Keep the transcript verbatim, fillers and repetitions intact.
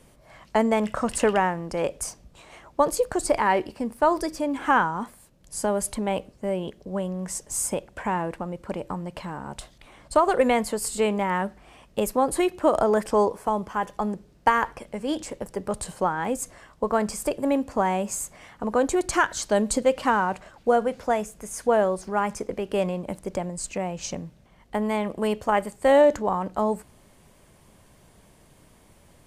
and then cut around it. Once you've cut it out, you can fold it in half so as to make the wings sit proud when we put it on the card. So all that remains for us to do now is, once we've put a little foam pad on the back of each of the butterflies, we're going to stick them in place and we're going to attach them to the card where we placed the swirls right at the beginning of the demonstration. And then we apply the third one over